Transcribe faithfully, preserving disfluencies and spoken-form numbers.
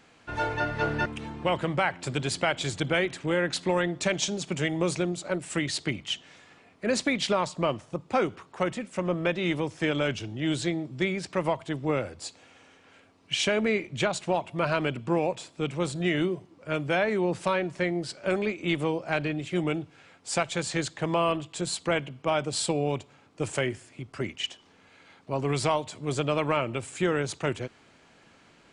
Welcome back to the Dispatches debate. We're exploring tensions between Muslims and free speech. In a speech last month, the Pope quoted from a medieval theologian using these provocative words: "Show me just what Muhammad brought that was new, and there you will find things only evil and inhuman, such as his command to spread by the sword the faith he preached." Well, the result was another round of furious protest.